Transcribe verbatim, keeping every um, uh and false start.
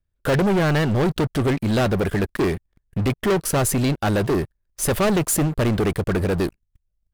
கடுமையான நோய் தொற்றுகள் இல்லாதவர்களுக்கு டிக்ளோக்சாசிலின் அல்லது செஃபாலெக்சின் பரிந்துரைக்கப்படுகிறது.